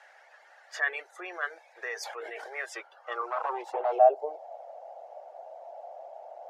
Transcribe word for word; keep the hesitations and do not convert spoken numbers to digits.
Channing Freeman de Sputnik Music en una revisión al álbum